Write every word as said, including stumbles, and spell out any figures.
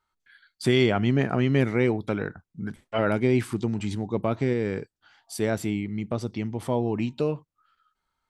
Sí, a mí me, a mí me re gusta leer. La verdad que disfruto muchísimo. Capaz que sea así mi pasatiempo favorito.